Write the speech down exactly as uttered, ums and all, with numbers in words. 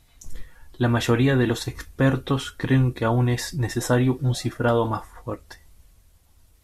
La mayoría de los expertos creen que aún es necesario un cifrado más fuerte.